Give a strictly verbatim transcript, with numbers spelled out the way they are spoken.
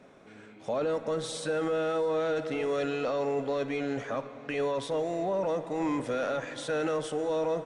خلق السماوات والأرض بالحق وصوركم فأحسن صوركم